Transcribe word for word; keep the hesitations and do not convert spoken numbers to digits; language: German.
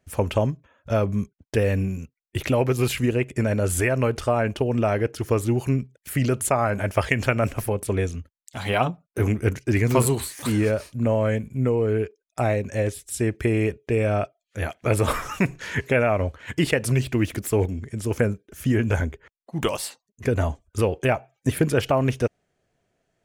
vom Tom, ähm, denn ich glaube, es ist schwierig, in einer sehr neutralen Tonlage zu versuchen, viele Zahlen einfach hintereinander vorzulesen. Ach ja? Versuch's. vier, neun, null, eins S C P, der, ja, also, keine Ahnung. Ich hätte es nicht durchgezogen. Insofern vielen Dank. Gut aus. Genau. So, ja, ich finde es erstaunlich, dass